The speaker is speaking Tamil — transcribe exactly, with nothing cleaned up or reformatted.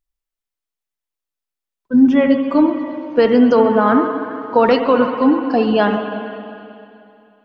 குன்றெடுக்கும் பெருந்தோளான் கொடைகொடுக்கும் கையான்!